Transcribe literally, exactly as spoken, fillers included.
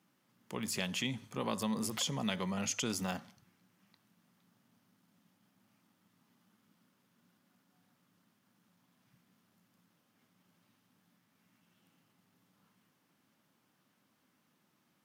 Policjanci prowadzą zatrzymanego mężczyznę.